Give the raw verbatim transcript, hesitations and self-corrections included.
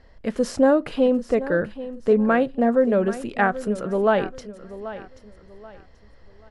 If the snow came thicker, they might never notice the absence of the light.